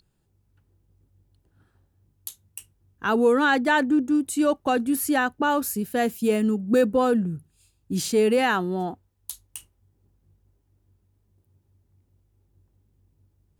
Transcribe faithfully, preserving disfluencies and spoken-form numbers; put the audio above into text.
Àwòrán ajá dúdú tí ó kọjú sí apá òsì fẹ́ fi ẹnu gbé bọ́ọ̀lù ìṣeré àwọn